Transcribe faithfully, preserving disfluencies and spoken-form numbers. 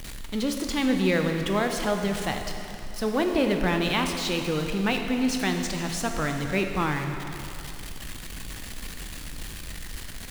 and just the time of year when the dwarves held their fete. So one day the brownie asked Jago if he might bring his friends to have supper in the great barn.